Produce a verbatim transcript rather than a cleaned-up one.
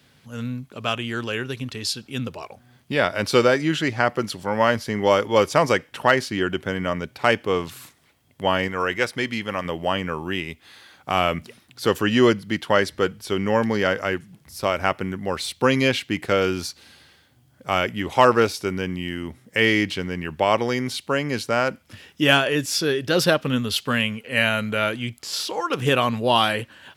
and about a year later, they can taste it in the bottle. Yeah, and so that usually happens from wine scene. Well, well, it sounds like twice a year, depending on the type of wine, or I guess maybe even on the winery. Um, yeah. So for you, it'd be twice. But so normally, I, I saw it happen more springish because uh, you harvest and then you age and then you're bottling spring. Is that? Yeah, it's uh, it does happen in the spring, and uh, you sort of hit on why.